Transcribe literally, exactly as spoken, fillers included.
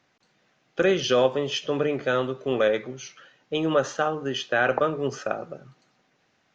Três jovens estão brincando com legos em uma sala de estar bagunçada.